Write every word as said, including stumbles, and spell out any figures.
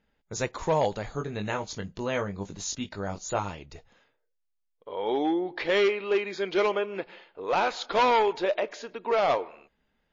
As I crawled, I heard an announcement blaring over the speaker outside. "Okay, ladies and gentlemen, last call to exit the ground."